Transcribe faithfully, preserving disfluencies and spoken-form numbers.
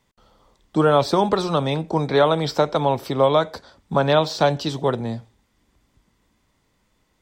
Durant el seu empresonament conreà l'amistat amb el filòleg Manel Sanchis Guarner.